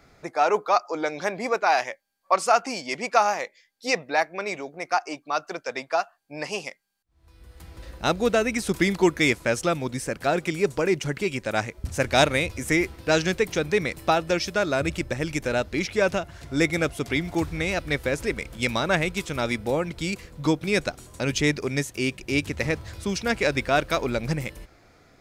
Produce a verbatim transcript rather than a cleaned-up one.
अधिकारों का उल्लंघन भी बताया है और साथ ही ये भी कहा है कि ये ब्लैक मनी रोकने का एकमात्र तरीका नहीं है। आपको बता दें कि सुप्रीम कोर्ट का ये फैसला मोदी सरकार के लिए बड़े झटके की तरह है। सरकार ने इसे राजनीतिक चंदे में पारदर्शिता लाने की पहल की तरह पेश किया था, लेकिन अब सुप्रीम कोर्ट ने अपने फैसले में ये माना है कि चुनावी बॉन्ड की गोपनीयता अनुच्छेद उन्नीस एक ए के तहत सूचना के अधिकार का उल्लंघन है।